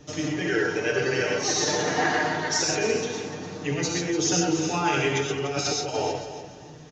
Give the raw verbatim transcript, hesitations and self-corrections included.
be bigger than everybody else. Second, you must be able to send them flying into the basketball.